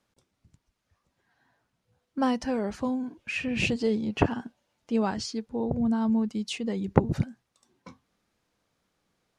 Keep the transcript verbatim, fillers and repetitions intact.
麦特尔峰是世界遗产蒂瓦希波乌纳穆地区的一部分。